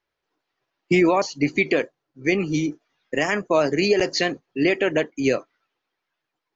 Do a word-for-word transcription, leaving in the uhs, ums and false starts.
He was defeated when he ran for re-election later that year.